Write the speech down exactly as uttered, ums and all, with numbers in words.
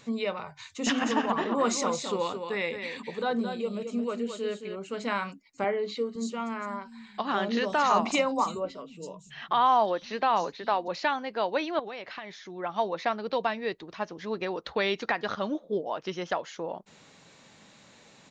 业吧，就是那种网络小说。对，我不知道你有没有听过，就是比如说像《凡人修真传》啊，我好像知道长篇网络小说。哦，我知道，我知道，我上那个，我因为我也看书，然后我上那个豆瓣阅读，它总是会给我推，就感觉很火这些小说。